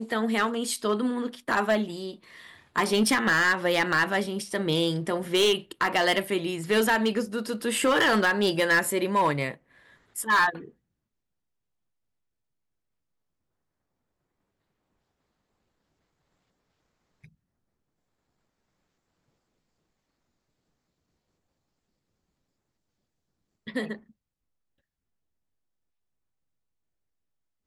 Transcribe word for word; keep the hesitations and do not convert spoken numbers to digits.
Então, realmente, todo mundo que tava ali, a gente amava e amava a gente também. Então, ver a galera feliz, ver os amigos do Tutu chorando, amiga, na cerimônia, sabe?